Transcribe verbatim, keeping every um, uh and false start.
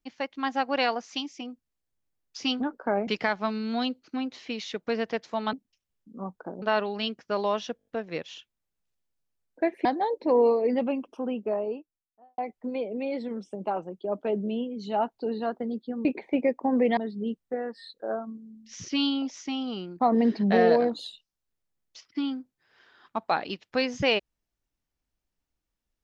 efeito mais aguarela. Sim, sim. Sim. Ok. Ficava muito, muito fixe. Depois até te vou mandar okay. o link da loja para veres. Ah, não, tô, ainda bem que te liguei. É que me, mesmo sentados aqui ao pé de mim, já, tô, já tenho aqui um que fica combinando as dicas. Um, sim, sim. Realmente boas. Uh, sim. Opa, e depois é